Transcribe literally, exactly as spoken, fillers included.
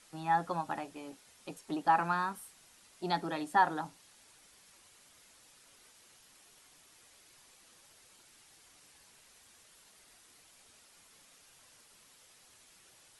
intimidad como para que explicar más y naturalizarlo.